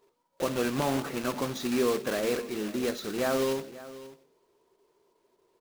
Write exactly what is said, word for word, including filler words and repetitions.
Cuando el monje no consiguió traer el día soleado,